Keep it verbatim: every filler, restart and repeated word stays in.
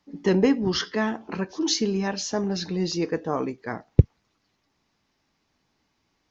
També buscà reconciliar-se amb l'Església catòlica.